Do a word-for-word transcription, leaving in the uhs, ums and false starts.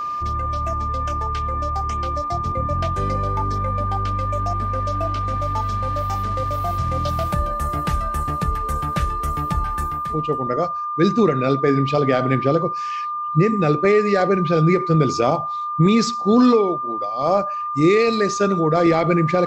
కూర్చోకుండా వెళ్తూ రండి నలభై ఐదు నిమిషాలకు యాభై నిమిషాలకు. నేను నలభై ఐదు యాభై నిమిషాలు ఎందుకు చెప్తాను తెలుసా? మీ స్కూల్లో కూడా ఏ లెసన్ కూడా యాభై నిమిషాల